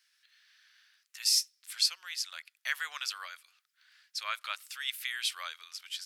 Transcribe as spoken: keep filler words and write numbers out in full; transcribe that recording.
There's, for some reason, like, everyone is a rival. So I've got three fierce rivals, which is